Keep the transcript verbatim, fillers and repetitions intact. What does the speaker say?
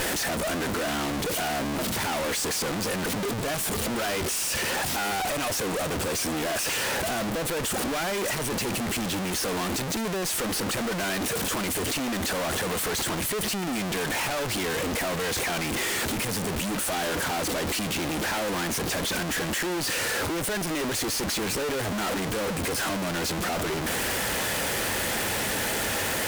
have underground um, power systems. And Beth writes, uh, and also other places in the U S, um, Beth writes, why has it taken P G and E so long to do this? From September ninth, twenty fifteen until October first, twenty fifteen, we endured hell here in Calaveras County because of the Butte fire caused by P G and E power lines that touched untrimmed trees. We have friends and neighbors who six years later have not rebuilt because homeowners and property